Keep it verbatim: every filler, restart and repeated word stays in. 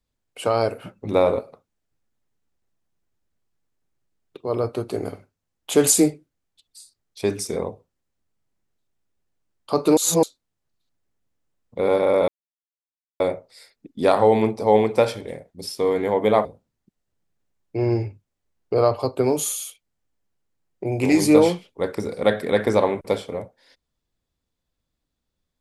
مش عارف. لا لا. ولا توتنهام. تشيلسي. تشيلسي اه. خط نص. آه، يعني هو منت... هو منتشر يعني، بس هو يعني هو بيلعب. مم. بيلعب خط نص. هو انجليزي هو. منتشر، ركز ركز ركز على منتشر.